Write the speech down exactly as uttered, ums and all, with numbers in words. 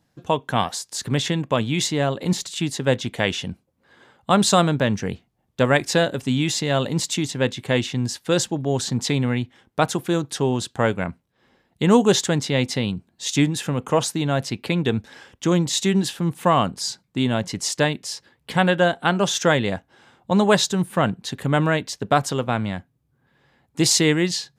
Podcasts commissioned by U C L Institute of Education. I'm Simon Bendry, Director of the U C L Institute of Education's First World War Centenary Battlefield Tours programme. In August twenty eighteen, students from across the United Kingdom joined students from France, the United States, Canada and Australia on the Western Front to commemorate the Battle of Amiens. This series,